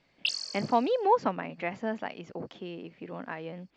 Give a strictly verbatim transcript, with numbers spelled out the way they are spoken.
and for me most of my dresses like is okay if you don't iron